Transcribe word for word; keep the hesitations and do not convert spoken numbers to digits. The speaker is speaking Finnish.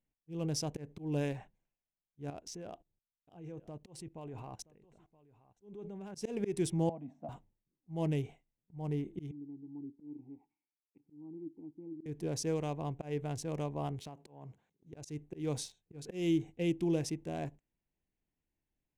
milloin ne sateet tulee, ja se aiheuttaa tosi paljon haasteita. Tuntuu, että on vähän selviytysmoodissa moni, moni ihminen ja moni perhe. Että vaan yrittää selviytyä seuraavaan päivään, seuraavaan satoon. Ja sitten jos, jos ei, ei tule sitä, että